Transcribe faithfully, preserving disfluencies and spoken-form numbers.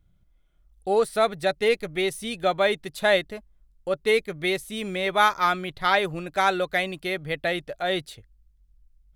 ओसभ जतेक बेसी गबैत छथि, ओतेक बेसी मेवा आ मिठाइ हुनका लोकनिकेँ भेटैत अछि।